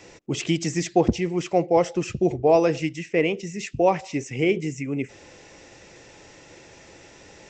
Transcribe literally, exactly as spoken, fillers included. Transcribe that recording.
Os kits esportivos compostos por bolas de diferentes esportes, redes e uniformes